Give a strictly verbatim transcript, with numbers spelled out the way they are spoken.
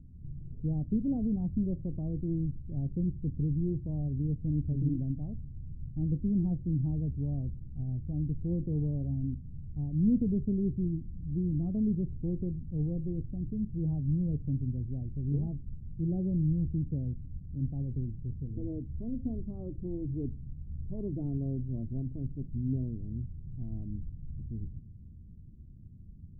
Yeah, people have been asking us for power tools uh, since the preview for V S twenty thirteen mm-hmm. went out, and the team has been hard at work uh, trying to port over. And uh, new to this release, we, we not only just ported over the extensions, we have new extensions as well. So we cool. have eleven new features in Power Tools this release. So the twenty ten Power Tools, with total downloads are like one point six million, um, which is